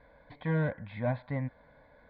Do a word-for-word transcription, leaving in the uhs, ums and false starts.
Mister Justin